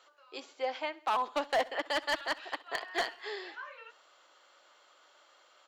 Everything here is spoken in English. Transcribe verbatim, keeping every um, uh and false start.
Is your hand powered